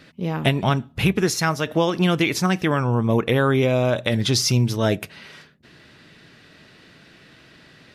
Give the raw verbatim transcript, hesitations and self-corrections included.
Yeah. And on paper, this sounds like, well, you know, they, it's not like they were in a remote area, and it just seems like